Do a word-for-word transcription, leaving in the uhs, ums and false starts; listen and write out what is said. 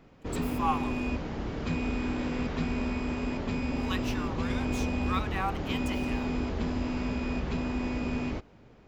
to follow. Let your roots grow down into Him.